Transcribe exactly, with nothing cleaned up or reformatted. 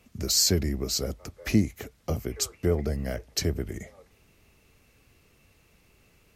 the city was at the peak of its building activity.